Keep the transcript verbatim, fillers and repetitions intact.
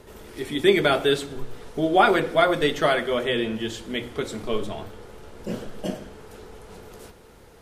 If you think about this, well, why would why would they try to go ahead and just make put some clothes on?